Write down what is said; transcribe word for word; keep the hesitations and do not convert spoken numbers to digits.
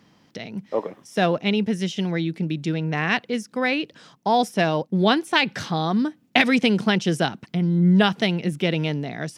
Okay. So any position where you can be doing that is great. Also, once I come, everything clenches up and nothing is getting in there.